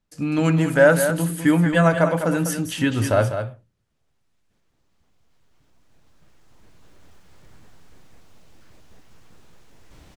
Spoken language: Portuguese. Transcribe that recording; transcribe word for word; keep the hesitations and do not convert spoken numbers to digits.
no universo do filme ela acaba fazendo sentido, sabe?